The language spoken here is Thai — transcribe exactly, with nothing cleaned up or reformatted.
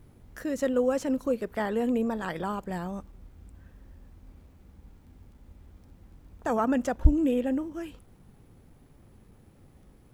คือฉันรู้ว่าฉันคุยกับแกเรื่องนี้มาหลายรอบแล้วแต่ว่ามันจะพรุ่งนี้แล้วนุ้ย